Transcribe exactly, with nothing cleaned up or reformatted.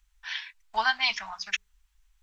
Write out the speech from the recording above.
除了那种就是